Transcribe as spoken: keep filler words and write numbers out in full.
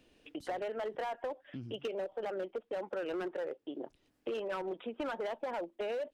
identificar el maltrato uh-huh. y que no solamente sea un problema entre vecinos. Sí, no, muchísimas gracias a ustedes